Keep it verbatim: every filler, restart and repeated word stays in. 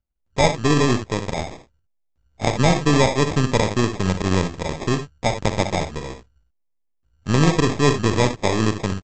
Tak dulu istirahat. Однажды я очень торопился на прием к врачу, как-то опаздывал. Мне пришлось бежать по улицам